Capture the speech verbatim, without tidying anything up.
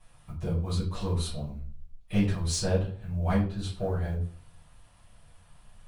That was a close one, Ato said and wiped his forehead.